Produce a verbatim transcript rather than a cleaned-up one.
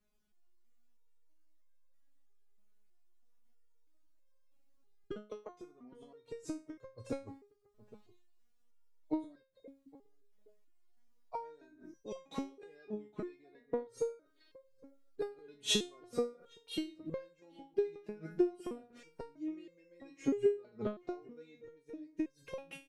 Kapatırdım o zaman, kesinlikle kapatırdım. kapatırdım. O zaman aynen uyku, eğer uykuya gerek varsa, öyle bir şey varsa ki bence onu buraya getirdikten sonra yemeği memeyi de çözüyorlardır. Hatta orada yediğimiz yemekleri